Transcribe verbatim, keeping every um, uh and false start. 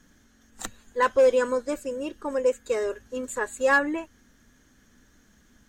La podríamos definir como el esquiador insaciable,